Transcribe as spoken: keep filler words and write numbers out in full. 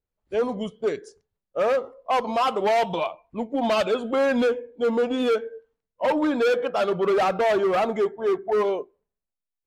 n'Enugu steeti ọ bụ mmadụ ọ bụ nnukwu mmadụ ezigbo ene na-emeri ihe ọwụ na eketa n'obodo ya adọ ya a na-ekwu ekwu